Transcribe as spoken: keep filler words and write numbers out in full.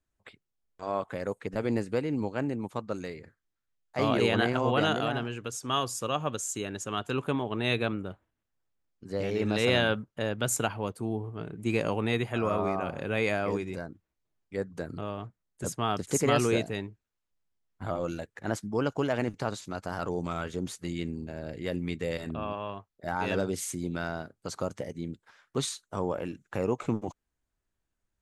اه كايروكي ده بالنسبه لي المغني المفضل ليا. اه اي يعني انا اغنيه هو هو انا انا بيعملها. مش بسمعه الصراحة، بس يعني سمعت له كام اغنية جامدة. زي يعني ايه اللي مثلا؟ هي آه، بسرح واتوه دي، جا- اغنية دي حلوة قوي، اه رايقة قوي دي. جدا جدا. اه طب تسمع تفتكر بتسمع له ايه يس؟ تاني؟ هقول لك انا س- بقول لك كل الاغاني بتاعته سمعتها: روما، جيمس دين، آه، يا الميدان، اه آه، على باب جامد. السيما، تذكرة قديم. بص هو الكايروكي